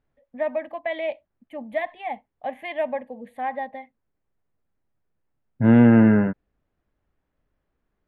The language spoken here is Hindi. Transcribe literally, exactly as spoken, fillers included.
रबड़ को पहले चुभ जाती है और फिर रबड़ को गुस्सा आ जाता है। हम्म।